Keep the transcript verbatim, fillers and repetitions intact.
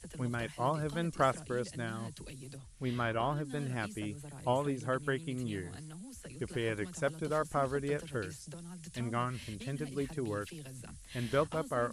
We might all have been prosperous now. We might all have been happy all these heartbreaking years if we had accepted our poverty at first and gone contentedly to work and built up our